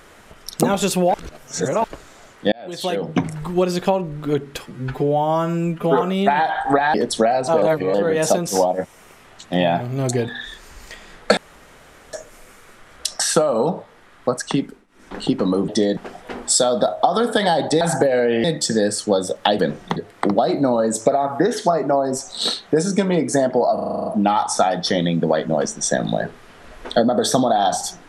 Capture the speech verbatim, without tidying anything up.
Now it's just water at all. Yeah, it's with true. Like, what is it called? Guan, guanine? Rat, rat, it's raspberry, oh, raspberry essence. Water. Yeah. Oh, no good. So, let's keep keep a move. Did so the other thing I did raspberry into this was Ivan white noise, but on this white noise, this is gonna be an example of not side chaining the white noise the same way. I remember someone asked,